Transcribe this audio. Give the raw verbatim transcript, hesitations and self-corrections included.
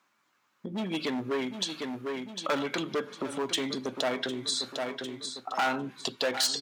Maybe we can wait. We can wait a little bit before changing the titles, the titles, and the text